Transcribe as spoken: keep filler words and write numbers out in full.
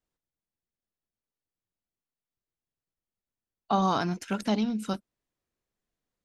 اه، انا اتفرجت عليه من فترة.